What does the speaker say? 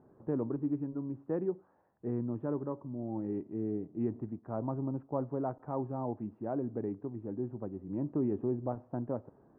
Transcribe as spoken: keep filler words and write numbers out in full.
Entonces el hombre sigue siendo un misterio. Eh, no se ha logrado como eh, eh, identificar más o menos cuál fue la causa oficial, el veredicto oficial de su fallecimiento, y eso es bastante, bastante